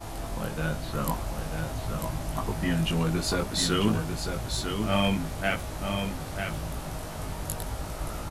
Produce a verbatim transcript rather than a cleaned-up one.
like that. So, like that. So, I hope you enjoy this episode. Enjoy this episode. Um, have, um, have.